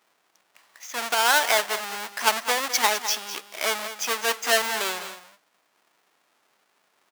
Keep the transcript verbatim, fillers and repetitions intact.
Sembawang Avenue, Kampong Chai Chee and Tiverton Lane.